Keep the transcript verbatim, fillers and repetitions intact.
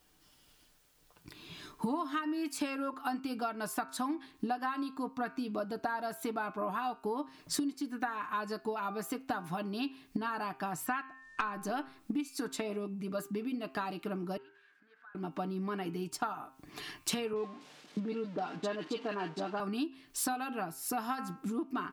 हो, हामी क्षयरोग अन्त्य गर्न सक्छौं। लगानीको प्रतिबद्धता र सेवा प्रभावको सुनिश्चितता आजको आवश्यकता भन्ने नाराका साथ आज विश्व क्षयरोग दिवस विभिन्न कार्यक्रम गरी नेपालमा पनि मनाइँदैछ। क्षयरोग विरुद्ध जनचेतना जगाउने सरल र सहज रूपमा